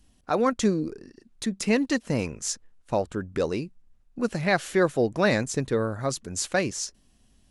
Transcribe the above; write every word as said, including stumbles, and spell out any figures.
I want to, to tend to things, faltered Billy, with a half-fearful glance into her husband's face.